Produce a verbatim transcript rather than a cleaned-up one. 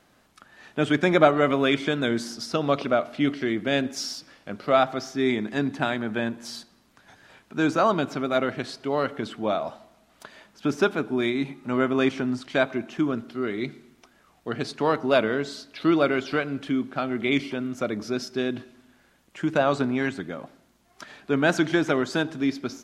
And as we think about Revelation, there's so much about future events and prophecy and end-time events. But there's elements of it that are historic as well. Specifically, you know, Revelations chapter two and three were historic letters, true letters written to congregations that existed two thousand years ago. They're messages that were sent to these